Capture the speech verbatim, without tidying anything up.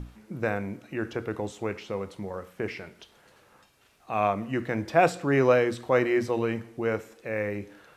than your typical switch, so it's more efficient. Um, you can test relays quite easily with a